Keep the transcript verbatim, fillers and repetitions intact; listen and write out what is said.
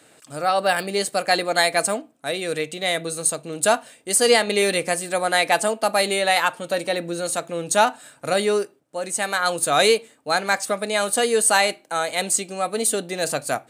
र अब हामीले यस प्रकारले बनाएका छौं है। यो रेटिना यहाँ बुझ्न सक्नुहुन्छ। यसरी हामीले यो रेखाचित्र बनाएका छौं। तपाईले यसलाई आफ्नो तरिकाले बुझ्न सक्नुहुन्छ र यो परीक्षामा आउँछ है, वन मार्क्समा पनि आउँछ। यो सायद एमसीक्यू मा पनि सोधिदिन सक्छ।